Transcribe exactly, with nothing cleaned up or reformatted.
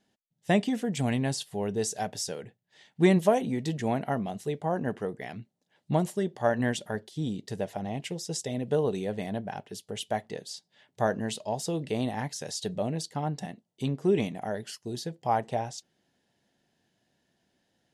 Thank you for joining us for this episode. We invite you to join our monthly partner program. Monthly partners are key to the financial sustainability of Anabaptist Perspectives. Partners also gain access to bonus content, including our exclusive podcast,